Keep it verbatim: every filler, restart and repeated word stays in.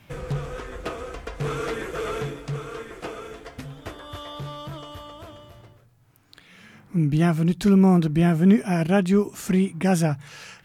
Bienvenue tout le monde, bienvenue à Radio Free Gaza.